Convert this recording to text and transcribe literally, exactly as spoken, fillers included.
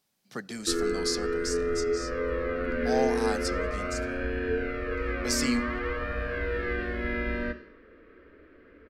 produced from those circumstances. All odds are against you. But see,